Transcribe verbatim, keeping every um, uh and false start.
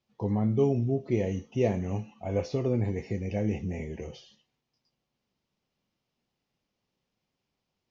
Comandó un buque haitiano a las órdenes de generales negros.